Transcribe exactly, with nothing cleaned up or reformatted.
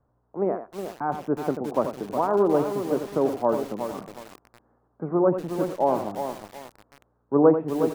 Let me, let me ask this simple question. Why are relationships so hard sometimes? Because relationships are hard. Relationships